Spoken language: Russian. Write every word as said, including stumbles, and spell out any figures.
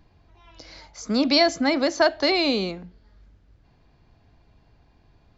с небесной высоты